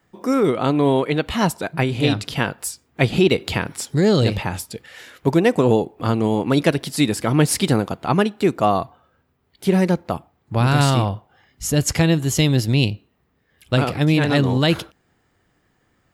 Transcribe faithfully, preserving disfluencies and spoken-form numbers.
僕、あの、in the past, I hate yeah. cats.I hated cats. Really? In the past. 僕猫を、あの、まあ、言い方きついですけど、あんまり好きじゃなかった。あまりっていうか、嫌いだった。Wow. So that's kind of the same as me. Like, I mean, I like